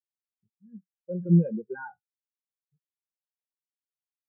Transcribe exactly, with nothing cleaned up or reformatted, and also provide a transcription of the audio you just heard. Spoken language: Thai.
ต้นกำเนิดหรือเปล่า